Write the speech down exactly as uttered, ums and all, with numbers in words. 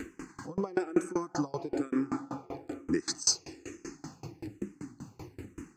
Und meine Antwort lautet dann nichts.